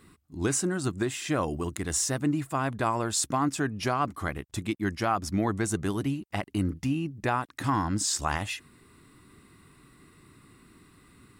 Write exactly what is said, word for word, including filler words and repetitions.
Listeners of this show will get a seventy-five dollars sponsored job credit to get your jobs more visibility at Indeed.com slash